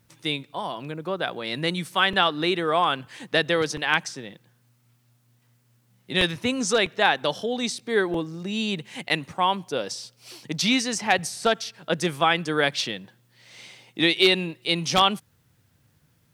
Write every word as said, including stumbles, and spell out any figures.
think, oh, I'm going to go that way. And then you find out later on that there was an accident. You know, the things like that, the Holy Spirit will lead and prompt us. Jesus had such a divine direction. You know, in, in John